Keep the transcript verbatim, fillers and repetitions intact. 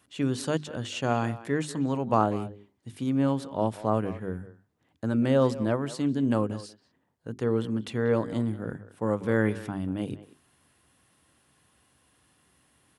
She was such a shy, fearsome little body, the females all flouted her, and the males never seemed to notice that there was material in her for a very fine mate.